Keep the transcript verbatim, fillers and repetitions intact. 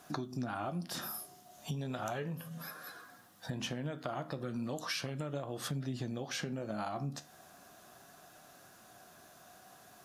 Guten Abend Ihnen allen. Es ist ein schöner Tag, aber ein noch schönerer, hoffentlich ein noch schönerer Abend.